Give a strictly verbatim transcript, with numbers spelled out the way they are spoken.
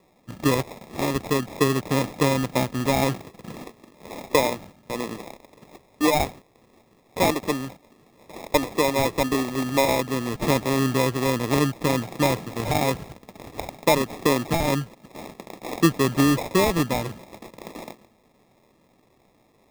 just all the kids say they can't stand the fucking guy. So, I mean, yeah, kind of can understand why some people be mad when the trampoline goes away and the wind kind of smashes the house. But at the same time, it's a douche to everybody.